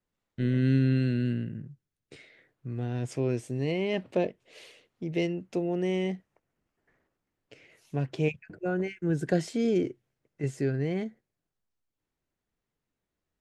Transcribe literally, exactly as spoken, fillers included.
うーん。まあそうですね。やっぱりイベントもね、まあ計画はね、難しいですよね。